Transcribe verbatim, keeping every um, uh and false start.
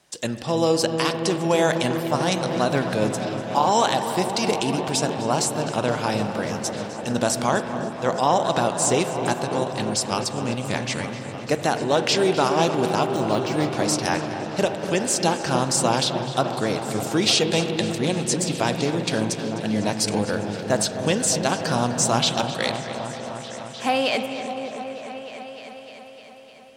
and polos, activewear, and fine leather goods, all at fifty to eighty percent less than other high-end brands. And the best part? They're all about safe, ethical, and responsible manufacturing. Get that luxury vibe without the luxury price tag. Hit up quince.com slash upgrade for free shipping and three sixty-five day returns on your next order. That's quince.com slash upgrade. Hey, it's